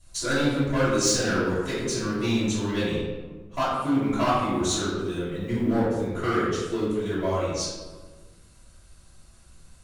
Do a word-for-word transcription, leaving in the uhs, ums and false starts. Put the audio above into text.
This uneven part of the center where thickets and ravines were many. Hot food and coffee were served to them, and new warmth and courage flowed through their bodies.